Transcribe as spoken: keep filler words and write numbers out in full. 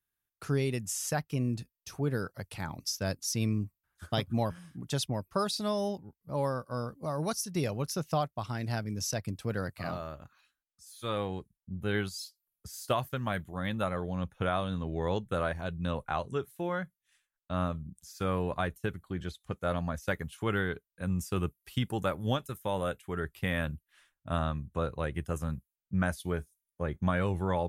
created second Twitter accounts that seem like more, just more personal, or, or, or what's the deal? What's the thought behind having the second Twitter account? Uh, so there's stuff in my brain that I want to put out in the world that I had no outlet for. Um, so I typically just put that on my second Twitter. And so the people that want to follow that Twitter can, um, but like it doesn't mess with like my overall